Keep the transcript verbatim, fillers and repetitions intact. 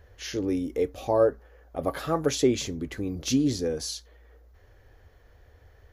actually a part of a conversation between Jesus